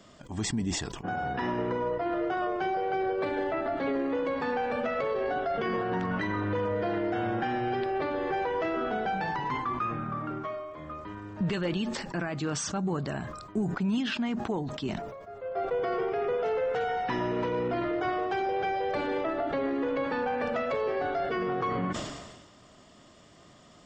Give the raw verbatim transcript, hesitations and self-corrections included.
восьмидесятых. Говорит Радио Свобода. У книжной полки.